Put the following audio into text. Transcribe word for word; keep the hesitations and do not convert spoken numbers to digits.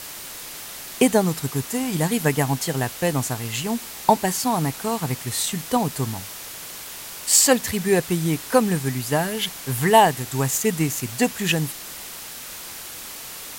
Et d'un autre côté, il arrive à garantir la paix dans sa région en passant un accord avec le sultan ottoman. Seul tribut à payer comme le veut l'usage, Vlad doit céder ses deux plus jeunes